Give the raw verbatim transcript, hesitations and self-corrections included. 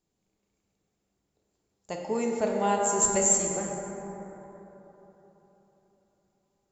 такую информацию спасибо